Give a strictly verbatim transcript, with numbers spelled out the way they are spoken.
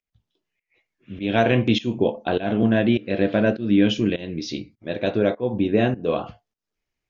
Bigarren pisuko alargunari erreparatu diozu lehenbizi, merkaturako bidean doa.